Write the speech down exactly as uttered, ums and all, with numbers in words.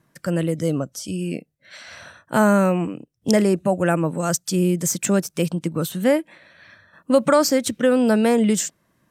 така, нали, да имат и а, нали, по-голяма власт и да се чуват и техните гласове. Въпросът е, че примерно на мен лично